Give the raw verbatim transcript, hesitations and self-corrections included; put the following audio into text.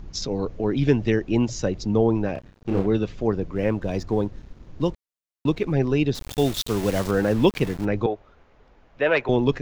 or or even their insights, knowing that, you know, we're the For the Gram guys, going, look, look at my latest post or whatever, and I look at it and I go, then I go and look at